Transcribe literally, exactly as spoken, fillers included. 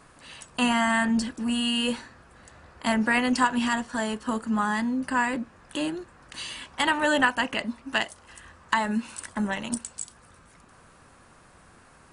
and we and Brandon taught me how to play Pokemon card game, and I'm really not that good, but I'm I'm learning.